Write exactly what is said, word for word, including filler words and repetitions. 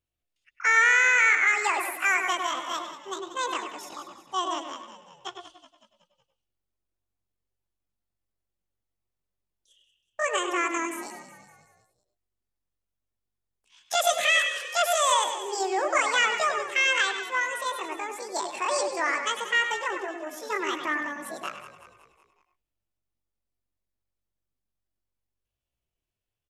哦哦，有哦，对对对，那那种不行，对对对对，不能抓东西，就是它，就是你如果要用它来装些什么东西也可以装，但是它的用途不是用来装东西的。